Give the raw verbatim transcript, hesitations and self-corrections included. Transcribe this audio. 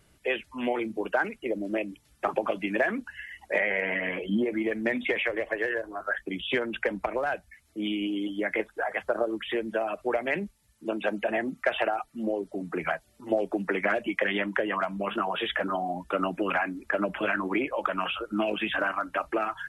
és molt important i de moment tampoc el tindrem. Eh, I, evidentment, si això li afegeixen les restriccions que hem parlat i, i aquest, aquestes reduccions d'aforament, doncs entenem que serà molt complicat, molt complicat i creiem que hi haurà molts negocis que no, que no, podran, que no podran obrir o que no, no els hi serà rentable